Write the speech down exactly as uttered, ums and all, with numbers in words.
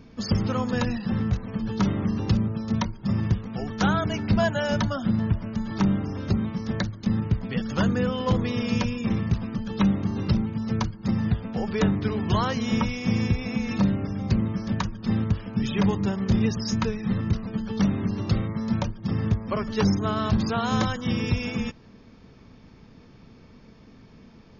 Stromy poutány kmenem, větvemi lomí, po větru vlají, životem jisty, pro těsná přání.